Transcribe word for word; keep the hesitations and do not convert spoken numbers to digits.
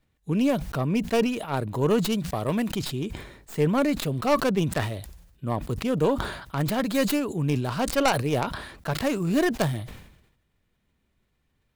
ᱩᱱᱤᱭᱟᱜ ᱠᱟᱹᱢᱤᱛᱟᱹᱨᱤ ᱟᱨ ᱜᱚᱨᱚᱡ ᱤᱧ ᱯᱟᱨᱚᱢᱮᱱ ᱠᱤᱪᱷᱤ ᱥᱮᱨᱢᱟ ᱨᱮ ᱪᱚᱢᱠᱟᱣ ᱠᱟᱫᱤᱧ ᱛᱟᱦᱮᱸ ᱾ ᱱᱚᱶᱟ ᱯᱟᱹᱛᱭᱟᱹᱣ ᱫᱚ ᱟᱸᱡᱷᱟᱴ ᱜᱮᱭᱟ ᱡᱮ ᱩᱱᱤ ᱞᱟᱦᱟ ᱪᱟᱞᱟᱜ ᱨᱮᱭᱟᱜ ᱠᱟᱛᱷᱟᱭ ᱩᱭᱦᱟᱹᱨᱮᱫ ᱛᱟᱦᱮᱸ ᱾